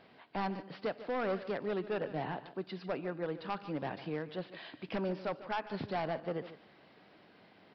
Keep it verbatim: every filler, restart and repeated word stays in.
And step four is get really good at that, which is what you're really talking about here, just becoming so practiced at it that it's